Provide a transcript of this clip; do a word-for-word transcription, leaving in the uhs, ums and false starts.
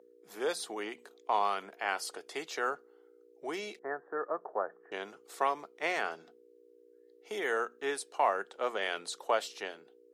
This week on Ask a Teacher, we answer a question from Anne. Here is part of Anne's question.